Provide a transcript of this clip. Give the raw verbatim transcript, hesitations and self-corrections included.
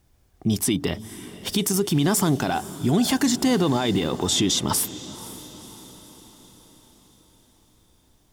について引き続き皆さんからよんひゃくじ程度のアイデアを募集します。